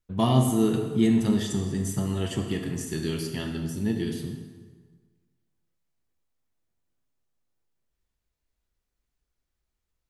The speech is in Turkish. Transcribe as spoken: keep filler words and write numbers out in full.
Bazı yeni tanıştığımız insanlara çok yakın hissediyoruz kendimizi. Ne diyorsun?